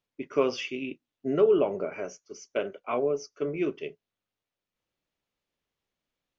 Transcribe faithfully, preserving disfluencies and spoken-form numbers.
because she no longer has to spend hours commuting.